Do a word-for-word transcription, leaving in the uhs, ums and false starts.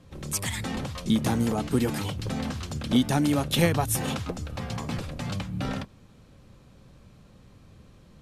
痛みは武力に、痛みは刑罰に。